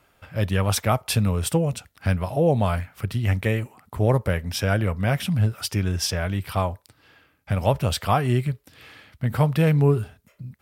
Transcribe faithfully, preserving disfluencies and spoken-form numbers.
at jeg var skabt til noget stort. Han var over mig, fordi han gav quarterbacken særlig opmærksomhed og stillede særlige krav. Han råbte og skreg ikke, men kom derimod